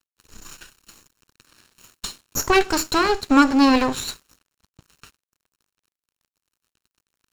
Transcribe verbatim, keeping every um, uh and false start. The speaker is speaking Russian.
Сколько стоит Магнелиус?